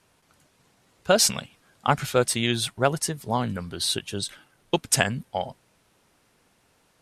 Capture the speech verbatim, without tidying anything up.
Personally, I prefer to use relative line numbers such as "up ten" or